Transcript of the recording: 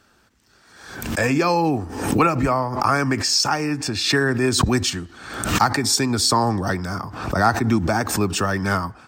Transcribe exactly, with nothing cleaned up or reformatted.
Hey, yo, what up, y'all? I am excited to share this with you. I could sing a song right now. Like, I could do backflips right now.